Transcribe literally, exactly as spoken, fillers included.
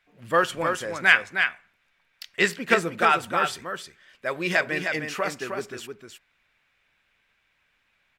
Verse one Verse says, one now, says, now, it's because, it's of, because God's of God's mercy, mercy that we have been, we have entrusted, been entrusted with this. With this